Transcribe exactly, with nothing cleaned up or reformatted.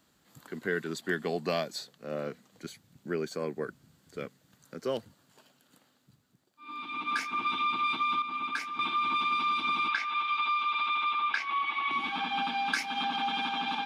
compared to the Speer Gold Dots. Uh, just really solid work. So that's all.